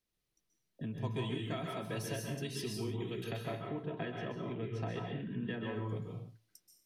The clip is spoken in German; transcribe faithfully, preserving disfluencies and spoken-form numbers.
In Pokljuka verbesserten sich sowohl ihre Trefferquote als auch ihre Zeiten in der Loipe.